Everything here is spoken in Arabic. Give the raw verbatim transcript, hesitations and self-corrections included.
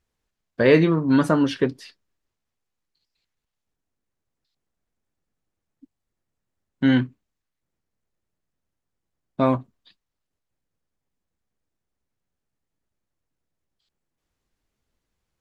فهي دي مثلا مشكلتي. امم. اه.